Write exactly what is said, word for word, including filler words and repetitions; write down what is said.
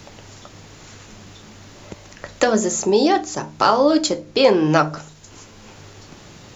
Кто засмеется, получит пинок.